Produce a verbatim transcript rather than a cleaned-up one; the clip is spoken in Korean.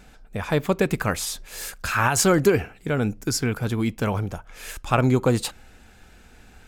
네, hypotheticals, 가설들이라는 뜻을 가지고 있다고 합니다. 발음교까지 참